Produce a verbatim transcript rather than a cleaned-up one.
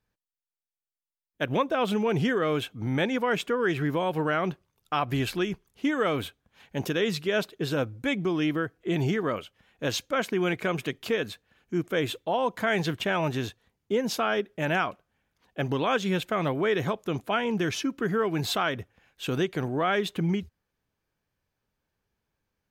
At one thousand one Heroes, many of our stories revolve around, obviously, heroes. And today's guest is a big believer in heroes, especially when it comes to kids who face all kinds of challenges inside and out. And Bulaji has found a way to help them find their superhero inside so they can rise to meet